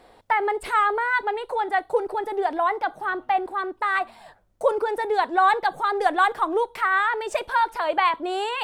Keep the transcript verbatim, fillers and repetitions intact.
แต่มันช้ามากมันไม่ควรจะคุณควรจะเดือดร้อนกับความเป็นความตายคุณควรจะเดือดร้อนกับความเดือดร้อนของลูกค้าไม่ใช่เพิกเฉยแบบนี้